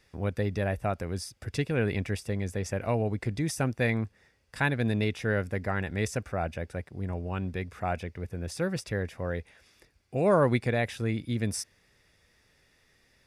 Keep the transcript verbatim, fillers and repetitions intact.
What they did, I thought that was particularly interesting, is they said, oh, well, we could do something kind of in the nature of the Garnet Mesa project, like, you know, one big project within the service territory, or we could actually even